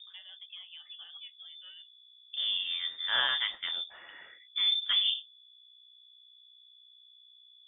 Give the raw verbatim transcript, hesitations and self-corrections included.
そうですよ。